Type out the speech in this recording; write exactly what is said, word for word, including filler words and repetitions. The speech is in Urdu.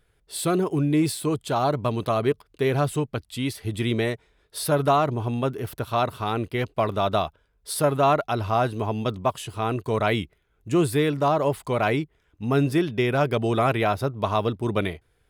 سنہ انیس سو چار بمطابق تیرہ سو پنچیس ہجری میں سردار محمد افتخار خان کے پڑدادا سردار الحاج محمد بخش خان کورائی جو ذیلدار آف کورائی منزل ڈیرہ گبولاں ریاست بہاولپور بنے.